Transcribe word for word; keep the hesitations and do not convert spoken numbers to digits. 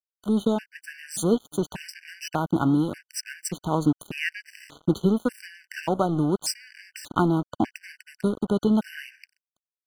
ungefähr sechzigtausend starken Armee zwanzigtausend mit Hilfe von Sauberlotsen einer Pont über den Rhein.